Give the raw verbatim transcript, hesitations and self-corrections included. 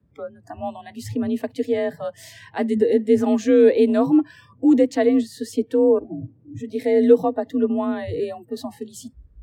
notamment dans l'industrie manufacturière, a des, des enjeux énormes, ou des challenges sociétaux. Je dirais l'Europe à tout le moins, et on peut s'en féliciter.